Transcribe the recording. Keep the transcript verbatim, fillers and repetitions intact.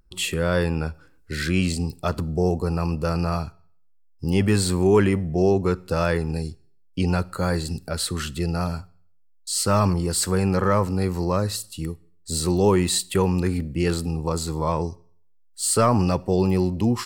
Чайно жизнь от Бога нам дана, не без воли Бога тайной и на казнь осуждена. Сам я своенравной властью зло из темных бездн возвал, сам наполнил душу